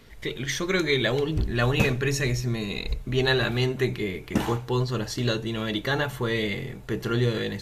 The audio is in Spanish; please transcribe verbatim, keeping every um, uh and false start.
Yo creo que la, un, la única empresa que se me viene a la mente que, que fue sponsor así latinoamericana fue Petróleo de Venezuela.